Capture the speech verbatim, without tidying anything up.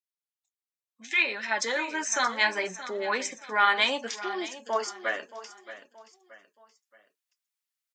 Drew had an older son as a boy, Soprano, before his voice broke.